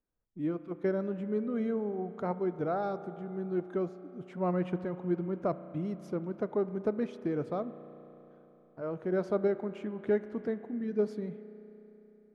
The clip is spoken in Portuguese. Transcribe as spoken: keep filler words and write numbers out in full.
E eu tô querendo diminuir o carboidrato, diminuir, porque eu, ultimamente eu tenho comido muita pizza, muita coisa, muita besteira, sabe? Aí eu queria saber contigo o que é que tu tem comido assim.